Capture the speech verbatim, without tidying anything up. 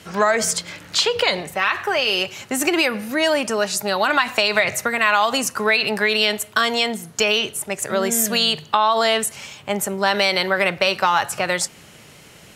roast chicken. Exactly. This is going to be a really delicious meal. One of my favorites. We're going to add all these great ingredients, onions, dates, makes it really mm. sweet, olives, and some lemon, and we're going to bake all that together.